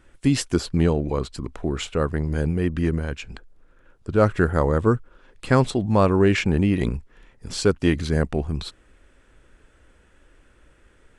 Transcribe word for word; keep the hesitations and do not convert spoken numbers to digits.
feast this meal was to the poor starving men may be imagined. The doctor, however, counseled moderation in eating and set the example himself.